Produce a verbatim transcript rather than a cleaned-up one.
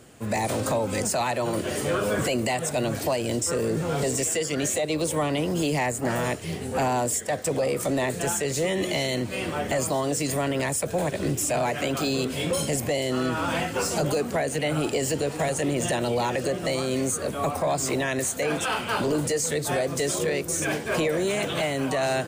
battle COVID, so I don't think that's going to play into his decision. He said he was running. He has not uh, stepped away from that decision, and as long as he's running, I support him. So I think he has been a good president. He is a good president. He's done a lot of good things across the United States, blue districts, red districts, period, and uh,